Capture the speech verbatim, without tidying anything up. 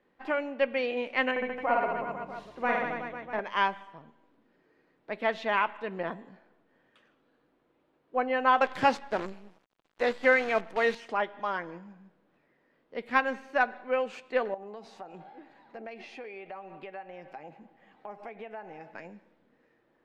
turned to be an incredible strength and asset because you have to admit, when you're not accustomed to hearing a voice like mine, you kind of sit real still and listen to make sure you don't get anything or forget anything.